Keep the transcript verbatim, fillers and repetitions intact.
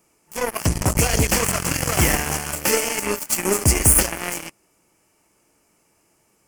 Вова, пока не позабыла. Я верю в чудеса.